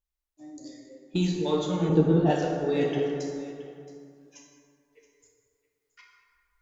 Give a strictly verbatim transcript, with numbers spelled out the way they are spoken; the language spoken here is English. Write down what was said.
He is also notable as a poet.